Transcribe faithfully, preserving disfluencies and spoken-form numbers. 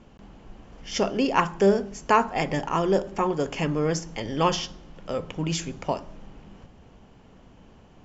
shortly after staff at the outlet found the cameras and lodged a police report